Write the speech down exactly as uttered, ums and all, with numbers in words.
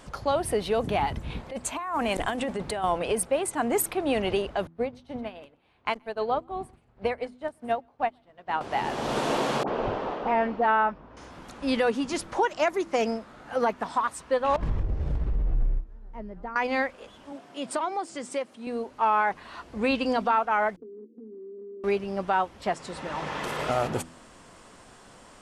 Close as you'll get. The town in Under the Dome is based on this community of Bridgeton, Maine. And for the locals, there is just no question about that. And, uh, you know, he just put everything, like the hospital and the diner, it's almost as if you are reading about our, reading about Chester's Mill. Uh, the